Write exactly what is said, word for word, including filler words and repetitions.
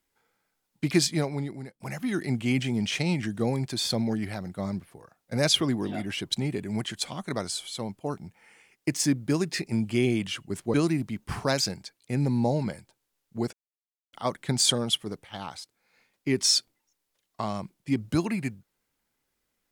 Because, you know, when you, when, whenever you're engaging in change, you're going to somewhere you haven't gone before. And that's really where yeah. leadership's needed. And what you're talking about is so important. It's the ability to engage with what ability to be present in the moment without concerns for the past. It's um, the ability to